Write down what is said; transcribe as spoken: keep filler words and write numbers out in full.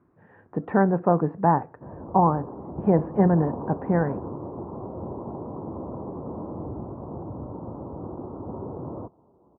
to turn the focus back on his imminent appearing.